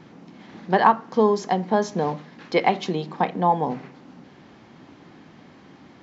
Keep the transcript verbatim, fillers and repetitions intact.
but up close and personal they're actually quite normal